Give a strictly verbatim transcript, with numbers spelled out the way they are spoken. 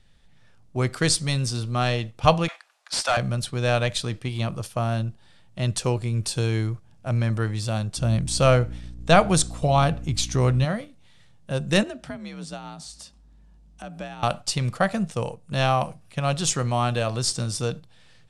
where Chris Minns has made public statements without actually picking up the phone and talking to a member of his own team. So that was quite extraordinary. Uh, then the Premier was asked about Tim Crackenthorpe. Now, can I just remind our listeners that